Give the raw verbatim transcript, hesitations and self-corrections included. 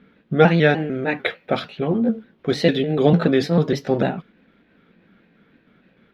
Marian McPartland possède une grande connaissance des standards.